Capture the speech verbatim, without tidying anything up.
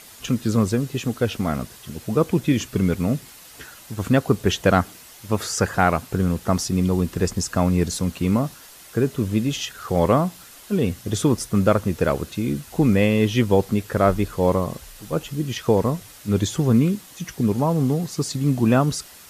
чунат извънземните и ще му кажеш майната ти. Но когато отидеш, примерно, в някоя пещера, в Сахара, примерно, там са едни много интересни скални рисунки има, където видиш хора, нали, рисуват стандартните работи, коне, животни, крави, хора. Обаче видиш хора, нарисувани всичко нормално, но с един голям